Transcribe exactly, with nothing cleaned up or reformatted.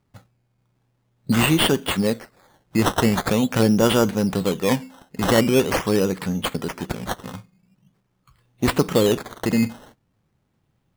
Dzisiejszy odcinek jest częścią kalendarza adwentowego Zjadłe swoje elektroniczne bezpieczeństwo. Jest to projekt, w którym